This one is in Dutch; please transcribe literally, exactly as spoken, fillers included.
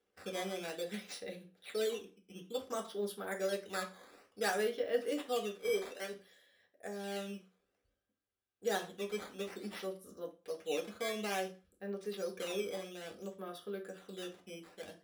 Gerangen naar de wc. Sorry, nogmaals onsmakelijk, maar ja, weet je, het is wat het is. En um, ja, dat is, dat is iets dat, dat, dat hoort er gewoon bij. En dat is oké. Okay. En uh, nogmaals, gelukkig gebeurt het niet uh,